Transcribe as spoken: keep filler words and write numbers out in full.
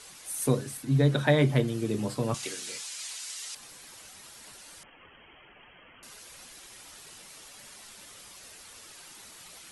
そうです。意外と早いタイミングでもうそうなってるんで。